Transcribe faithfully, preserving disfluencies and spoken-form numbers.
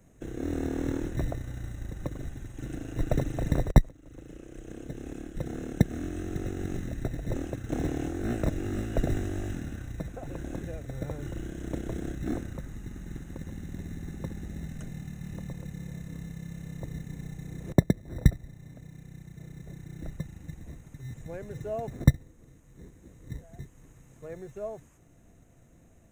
Slam yourself. Slam yourself.